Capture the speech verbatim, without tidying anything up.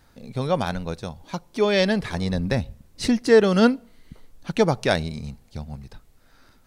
경우가 많은 거죠. 학교에는 다니는데 실제로는 학교 밖에 아닌 경우입니다.